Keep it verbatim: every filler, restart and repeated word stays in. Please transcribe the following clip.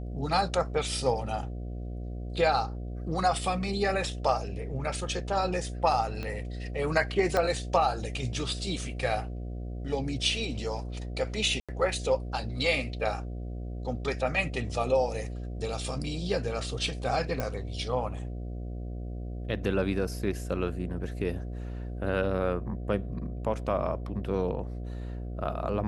un'altra persona che ha una famiglia alle spalle, una società alle spalle e una chiesa alle spalle che giustifica l'omicidio, capisci che questo annienta completamente il valore della famiglia, della società e della religione. E della vita stessa alla fine, perché eh, poi porta appunto alla